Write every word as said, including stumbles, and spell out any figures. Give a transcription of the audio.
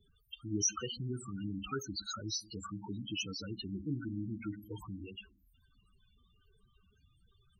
Wir sprechen hier von einem Teufelskreis, der von politischer Seite nur ungenügend durchbrochen wird.